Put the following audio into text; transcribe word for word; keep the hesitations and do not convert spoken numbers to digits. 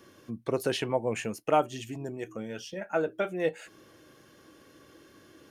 procesie mogą się sprawdzić, w innym niekoniecznie, ale pewnie